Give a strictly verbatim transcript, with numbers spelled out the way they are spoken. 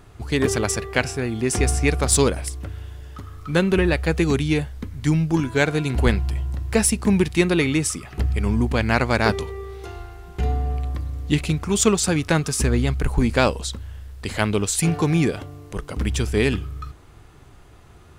mujeres al acercarse a la iglesia a ciertas horas, dándole la categoría de un vulgar delincuente, casi convirtiendo a la iglesia en un lupanar barato. Y es que incluso los habitantes se veían perjudicados, dejándolos sin comida por caprichos de él.